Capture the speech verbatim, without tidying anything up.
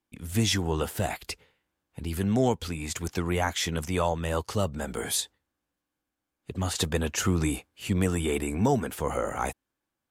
visual effect, and even more pleased with the reaction of the all-male club members. It must have been a truly humiliating moment for her, I